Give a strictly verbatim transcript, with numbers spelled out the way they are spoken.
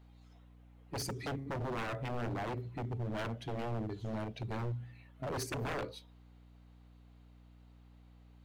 It's the people who are in your life, people who matter to you and you matter to them. Uh, it's the village.